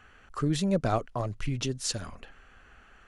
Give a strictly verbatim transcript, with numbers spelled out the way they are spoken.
cruising about on Puget Sound.